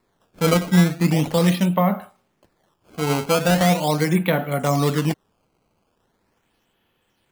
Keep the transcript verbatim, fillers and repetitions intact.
So let's move to the installation part. So for that I've already cap uh, downloaded